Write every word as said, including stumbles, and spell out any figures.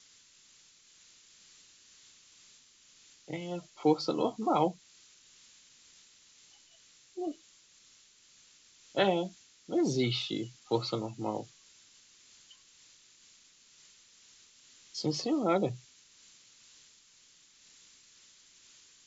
É força normal. É, não existe força normal. Sim, senhora.